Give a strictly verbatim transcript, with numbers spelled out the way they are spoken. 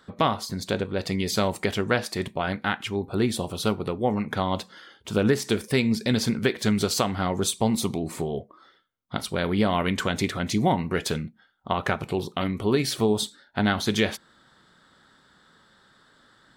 a bus instead of letting yourself get arrested by an actual police officer with a warrant card, to the list of things innocent victims are somehow responsible for. That's where we are in twenty twenty-one Britain. Our capital's own police force are now suggesting